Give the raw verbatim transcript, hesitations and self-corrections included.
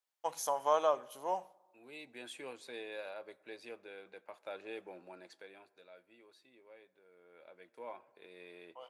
qui sont valables, tu vois. Oui, bien sûr, c'est avec plaisir de, de partager bon, mon expérience de la vie aussi ouais, de, avec toi. Et Ouais.